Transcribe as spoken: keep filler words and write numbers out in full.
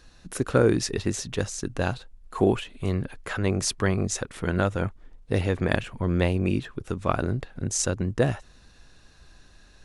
At the close, it is suggested that, caught in a cunning spring set for another, they have met or may meet with a violent and sudden death.